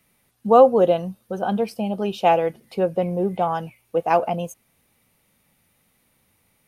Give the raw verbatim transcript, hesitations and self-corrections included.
Woewodin was understandably shattered to have been moved on without any